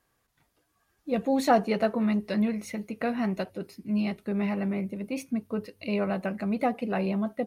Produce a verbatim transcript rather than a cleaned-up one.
Ja puusad ja tagument on üldiselt ikka ühendatud, nii et kui mehele meeldivad istmikud, ei ole tal ka midagi laiemate